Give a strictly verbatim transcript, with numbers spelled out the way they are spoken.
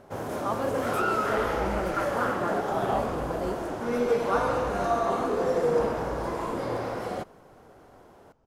அவர்களின்